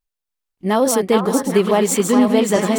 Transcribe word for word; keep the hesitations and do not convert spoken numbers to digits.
Naos Hotel Group dévoile ses deux nouvelles adresses